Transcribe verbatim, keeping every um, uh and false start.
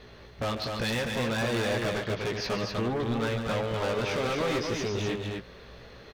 tanto tempo, né, e acaba que infecciona tudo, né, então ela chorando isso, assim, de